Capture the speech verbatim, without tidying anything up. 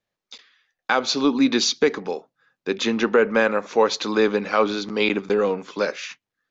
Absolutely despicable, the gingerbread men are forced to live in houses made of their own flesh.